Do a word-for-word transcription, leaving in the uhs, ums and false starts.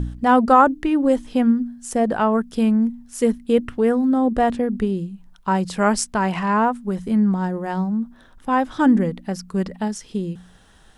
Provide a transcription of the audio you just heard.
Now God be with him, said our king, sith it will no better be. I trust I have within my realm five hundred as good as he.